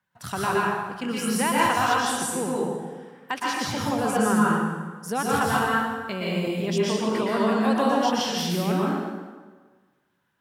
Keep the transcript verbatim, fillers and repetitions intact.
התחלה, כאילו זה התחלה של הסיפור. אל תשכחו כל הזמן. זו התחלה, יש פה עיקרון מאוד מאוד של שוויון,